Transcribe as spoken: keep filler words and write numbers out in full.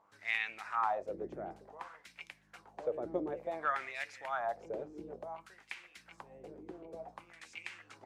and the highs of the track. So if I put my finger on the X Y axis,